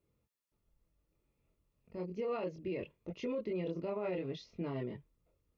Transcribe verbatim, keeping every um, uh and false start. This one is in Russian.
Как дела, Сбер? Почему ты не разговариваешь с нами?